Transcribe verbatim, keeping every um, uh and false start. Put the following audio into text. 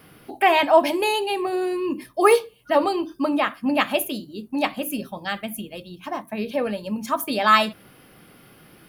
แกรนด์โอเพนนิ่งไงมึงอุ๊ยแล้วมึงมึงอยากมึงอยากให้สีมึงอยากให้สีของงานเป็นสีอะไรดีถ้าแบบ Fairy Tail อะไรเงี้ยมึงชอบสีอะไร